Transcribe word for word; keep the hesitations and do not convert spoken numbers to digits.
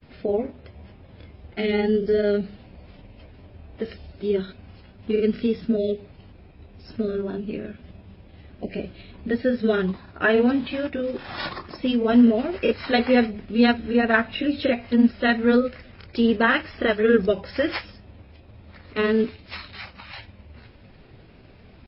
fourth, and uh, this, yeah, you can see small small one here. Okay, this is one. I want you to see one more. It's like we have we have we have actually checked in several tea bags, several boxes, and